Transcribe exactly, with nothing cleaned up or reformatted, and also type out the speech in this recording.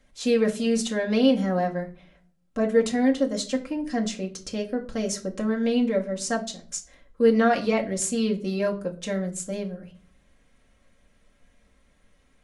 She refused to remain, however, but returned to the stricken country to take her place with the remainder of her subjects, who had not yet received the yoke of German slavery.